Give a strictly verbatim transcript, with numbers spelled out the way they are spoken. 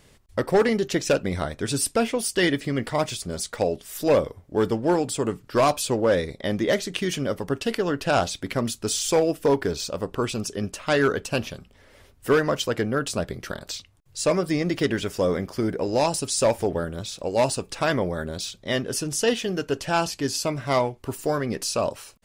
According to Csikszentmihalyi, there's a special state of human consciousness called flow, where the world sort of drops away, and the execution of a particular task becomes the sole focus of a person's entire attention, very much like a nerd-sniping trance. Some of the indicators of flow include a loss of self-awareness, a loss of time awareness, and a sensation that the task is somehow performing itself.